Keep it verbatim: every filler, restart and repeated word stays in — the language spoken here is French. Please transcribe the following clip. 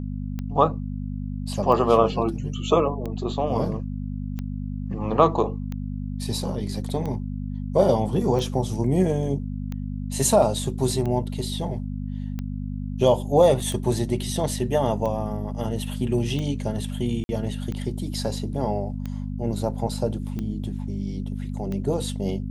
Ouais. Ça tu pourras jamais rien changer tout, tout seul, hein. De toute façon, ouais. euh, on est là, quoi. C'est ça, exactement. Ouais, en vrai, ouais, je pense vaut mieux. euh, C'est ça, se poser moins de questions. Genre, ouais, se poser des questions, c'est bien, avoir un, un esprit logique, un esprit, un esprit critique, ça c'est bien. On, on nous apprend ça depuis, depuis, depuis qu'on est gosse, mais